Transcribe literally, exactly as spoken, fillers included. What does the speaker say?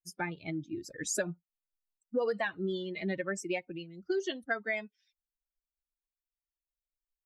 by end users. So what would that mean in a diversity, equity, and inclusion program?